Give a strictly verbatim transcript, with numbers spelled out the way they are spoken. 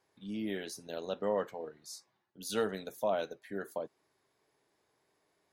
years in their laboratories, observing the fire that purified